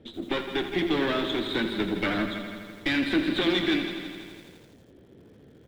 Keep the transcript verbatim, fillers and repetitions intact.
but that people are also sensitive about. And since it's only been